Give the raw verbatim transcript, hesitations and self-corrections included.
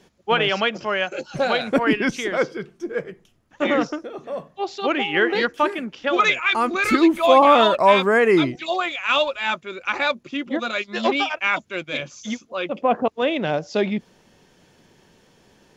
Woody, I'm waiting for you. I'm waiting for you to cheers. Such a dick. Also, Woody, you're you're fucking killing Woody, I'm, I'm literally too going far out already. After, I'm going out after this. I have people you're that I meet after this. You like the fuck Helena, so you.